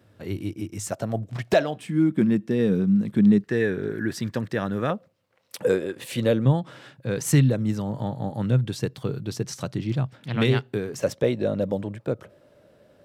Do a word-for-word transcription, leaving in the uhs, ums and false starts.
et, et, et certainement beaucoup plus talentueux que ne l'était, euh, que ne l'était euh, le think tank Terra Nova. Euh, finalement, euh, c'est la mise en, en, en œuvre de cette, de cette stratégie-là. Alors, Mais a... euh, ça se paye d'un abandon du peuple.